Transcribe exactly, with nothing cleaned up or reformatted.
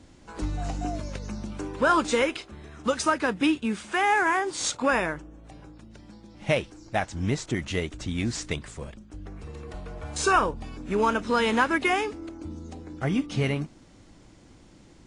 Well, Jake, looks like I beat you fair and square. Hey, that's Mister Jake to you, Stinkfoot. So, you want to play another game? Are you kidding?